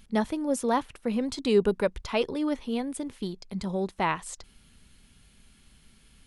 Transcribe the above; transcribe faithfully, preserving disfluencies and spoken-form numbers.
Nothing was left for him to do but grip tightly with hands and feet and to hold fast.